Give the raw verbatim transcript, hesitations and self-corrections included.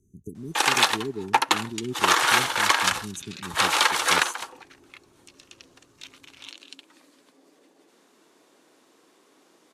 that makes it a global and local podcast enhancement method exist.